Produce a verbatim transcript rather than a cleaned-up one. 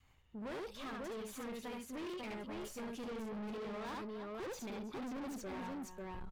Wood County serves by three airports located in Mineola, Whitman, and Winnsboro.